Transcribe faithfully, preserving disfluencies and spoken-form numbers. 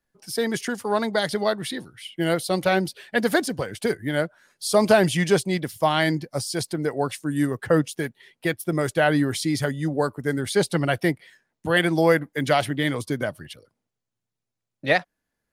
The same is true for running backs and wide receivers, you know, sometimes, and defensive players too, you know, sometimes you just need to find a system that works for you, a coach that gets the most out of you or sees how you work within their system. And I think Brandon Lloyd and Josh McDaniels did that for each other. Yeah.